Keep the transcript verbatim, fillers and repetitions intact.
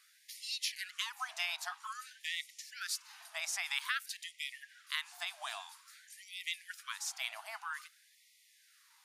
each and every day to earn big trust. They say they have to do better, and they will. From Northwest, Daniel Hamburg.